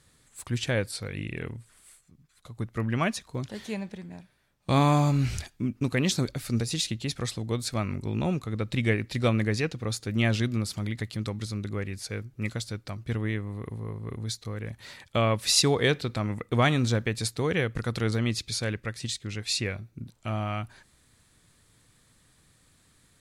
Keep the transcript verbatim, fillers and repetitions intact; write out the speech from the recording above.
включаются и в какую-то проблематику. Какие, например? А, ну, конечно, фантастический кейс прошлого года с Иваном Голуновым, когда три, три главные газеты просто неожиданно смогли каким-то образом договориться. Мне кажется, это там впервые в, в, в истории. А, все это, там, Ванин же опять история, про которую, заметьте, писали практически уже все. А,